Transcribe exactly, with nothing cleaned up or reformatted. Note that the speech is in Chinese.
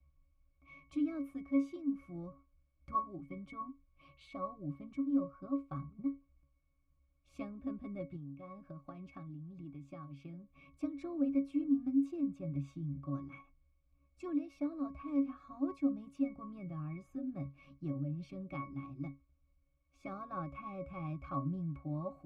只要此刻幸福，多五分钟，少五分钟又何妨呢？香喷喷的饼干和欢畅淋漓的笑声，将周围的居民们渐渐地吸引过来。就连小老太太好久没见过面的儿孙们也闻声赶来了。小老太太讨命婆